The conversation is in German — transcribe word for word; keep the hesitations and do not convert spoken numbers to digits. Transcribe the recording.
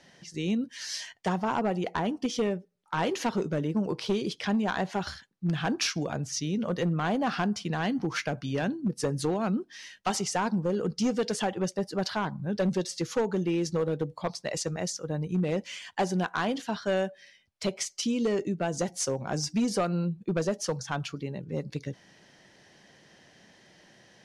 sehen. Da war aber die eigentliche einfache Überlegung, okay, ich kann ja einfach einen Handschuh anziehen und in meine Hand hinein buchstabieren mit Sensoren, was ich sagen will, und dir wird das halt übers Netz übertragen. Ne? Dann wird es dir vorgelesen oder du bekommst eine S M S oder eine E-Mail. Also eine einfache textile Übersetzung, also wie so ein Übersetzungshandschuh, den wir entwickelt.